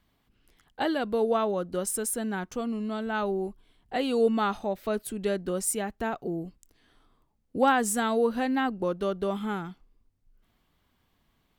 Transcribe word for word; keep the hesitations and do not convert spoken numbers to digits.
Ele be woawɔ dɔ sesẽ na trɔ̃nunɔlawo, eye womaxɔ fetu ɖe dɔ sia ta o. Woazã wo hena gbɔdɔdɔ hã.